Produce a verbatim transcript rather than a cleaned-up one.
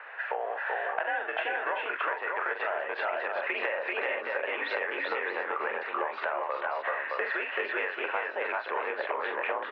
I know the chief rock critic of the Times, Peter Fides, begins a new series of lost albums. This week he hears the fascinating story of Elton John.